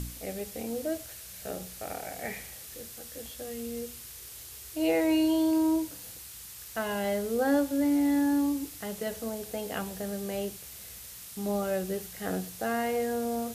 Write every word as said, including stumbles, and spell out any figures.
everything looks so far. See if I can show you. Earrings, I love them. I definitely think I'm gonna make more of this kind of style.